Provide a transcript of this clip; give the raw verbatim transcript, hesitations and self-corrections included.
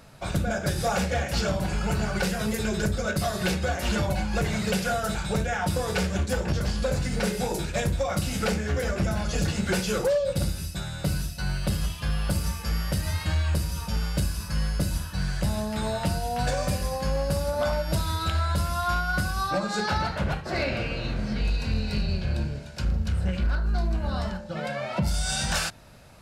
Mapping like that, y'all. When I was young, you know the good urban back, y'all. Ladies and germs, without further ado, let's keep it woo and fuck keeping it real, y'all. Just keep it chill. Once again, Say I'm the one, dog.